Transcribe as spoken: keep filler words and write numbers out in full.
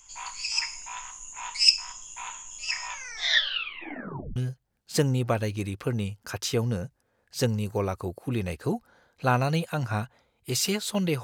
जोंनि बादायगिरिफोरनि खाथियावनो जोंनि गलाखौ खुलिनायखौ लानानै आंहा एसे सन्देह'